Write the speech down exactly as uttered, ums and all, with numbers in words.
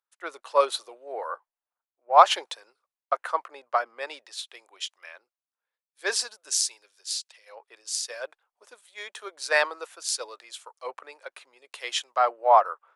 After the close of the war, Washington, accompanied by many distinguished men, visited the scene of this tale, it is said, with a view to examine the facilities for opening a communication by water